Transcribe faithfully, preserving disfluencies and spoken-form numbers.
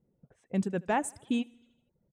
into the best keep